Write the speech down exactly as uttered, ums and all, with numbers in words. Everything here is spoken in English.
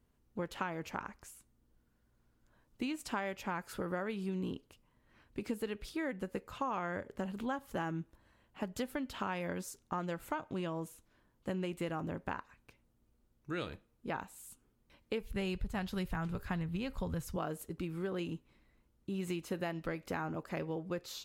were tire tracks. These tire tracks were very unique because it appeared that the car that had left them had different tires on their front wheels than they did on their back. Really? Yes. If they potentially found what kind of vehicle this was, it'd be really easy to then break down, okay, well, which